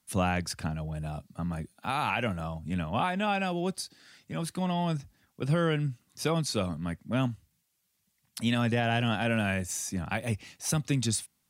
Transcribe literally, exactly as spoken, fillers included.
flags kind of went up. I'm like, ah, I don't know. You know, I know, I know. But what's, you know, what's going on with, with her and so-and-so? I'm like, well, you know, Dad, I don't, I don't know. It's, you know, I, I something just